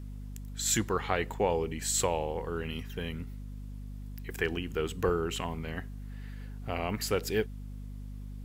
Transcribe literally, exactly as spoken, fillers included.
super high quality saw or anything if they leave those burrs on there. Um, so that's it.